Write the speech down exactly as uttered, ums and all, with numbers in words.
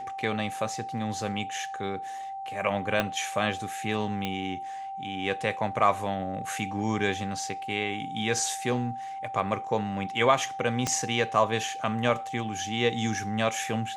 porque eu na infância tinha uns amigos que, que eram grandes fãs do filme e, e até compravam figuras e não sei quê. E esse filme, epá, marcou-me muito. Eu acho que para mim seria talvez a melhor trilogia e os melhores filmes